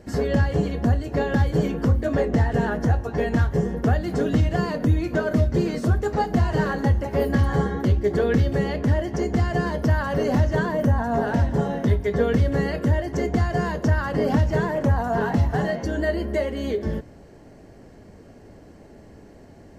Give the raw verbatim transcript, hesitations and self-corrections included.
छिड़ाई भली कड़ाई खुट में तेरा झपकना भली झूली रह बीट और रोटी सुट पर तेरा लटकना एक जोड़ी में खर्च तेरा चार हजार एक जोड़ी में खर्च तेरा चार हजार अरे चुनरी तेरी